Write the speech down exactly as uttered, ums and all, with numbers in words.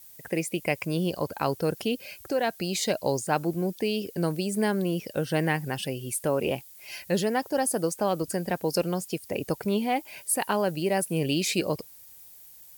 Charakteristika knihy od autorky, ktorá píše o zabudnutých, no významných ženách našej histórie. Žena, ktorá sa dostala do centra pozornosti v tejto knihe, sa ale výrazne líši od